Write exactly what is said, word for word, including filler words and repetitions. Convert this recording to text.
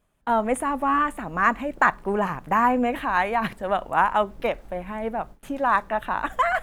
เอ่อ ไม่ทราบว่าสามารถให้ตัดกุหลาบได้ไหมคะ? อยากจะแบบว่าเอาเก็บไปให้แบบที่รักอะค่ะ